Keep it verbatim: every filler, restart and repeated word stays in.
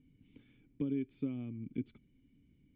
but it's um, it's